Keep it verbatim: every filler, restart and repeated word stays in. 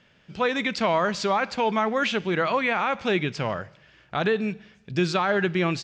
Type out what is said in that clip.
play the guitar, so I told my worship leader, oh yeah, I play guitar. I didn't desire to be on